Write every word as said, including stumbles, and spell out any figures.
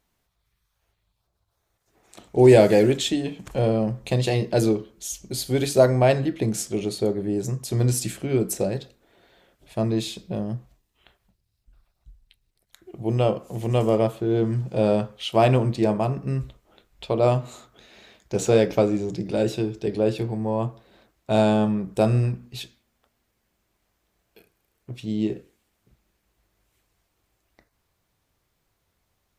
Oh ja, Guy Ritchie äh, kenne ich eigentlich, also es ist, würde ich sagen, mein Lieblingsregisseur gewesen, zumindest die frühere Zeit. Fand ich äh, wunder, wunderbarer Film. Äh, Schweine und Diamanten, toller. Das war ja quasi so die gleiche, der gleiche Humor. Ähm, dann, ich, wie,